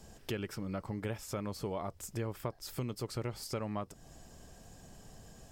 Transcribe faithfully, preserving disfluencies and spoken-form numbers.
liksom under kongressen och så, att det har funnits också röster om att